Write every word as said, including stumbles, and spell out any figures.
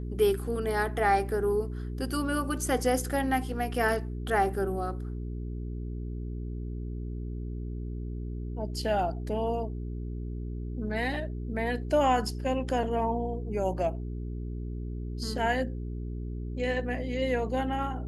देखूं, नया ट्राई करूं। तो तू मेरे को कुछ सजेस्ट करना कि मैं क्या ट्राई करूं अब। अच्छा, तो मैं मैं तो आजकल कर रहा हूँ योगा। हम्म। शायद ये मैं ये योगा ना